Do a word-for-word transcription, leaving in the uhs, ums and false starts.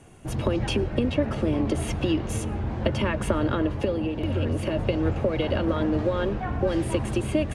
Point to inter-clan disputes. Attacks on unaffiliated gangs have been reported along the one one sixty-six